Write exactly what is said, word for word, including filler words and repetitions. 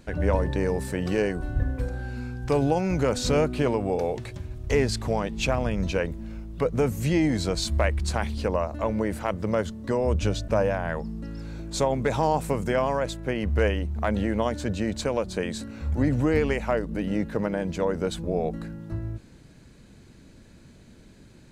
It'd be ideal for you. The longer circular walk is quite challenging, but the views are spectacular and we've had the most gorgeous day out. So on behalf of the R S P B and United Utilities, we really hope that you come and enjoy this walk.